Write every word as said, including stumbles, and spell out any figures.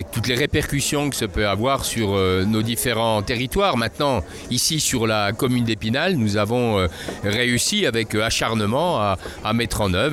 Toutes les répercussions que ça peut avoir sur euh, nos différents territoires. Maintenant, ici sur la commune d'Épinal, nous avons euh, réussi avec acharnement à, à mettre en œuvre